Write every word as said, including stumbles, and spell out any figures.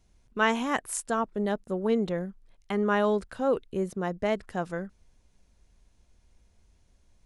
My hat's stoppin' up the winder, and my old coat is my bed cover.